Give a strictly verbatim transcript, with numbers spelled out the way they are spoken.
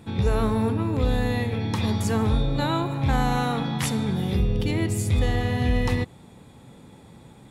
Blown away, I don't know how to make it stay.